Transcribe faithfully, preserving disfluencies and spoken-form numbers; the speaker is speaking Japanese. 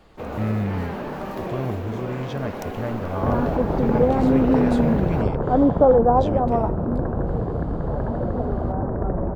うん、これも犬ぞりじゃないとできないんだなっていうのに気づいて、その時に初めて